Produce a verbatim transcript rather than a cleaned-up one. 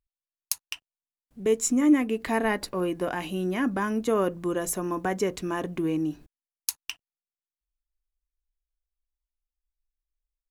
Bech nyanya gi karat oidho ahinya bang' jood bura somo bajet mar dweni.